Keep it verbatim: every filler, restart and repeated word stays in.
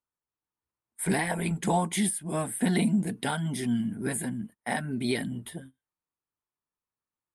Flaring torches were filling the dungeon with an ambient.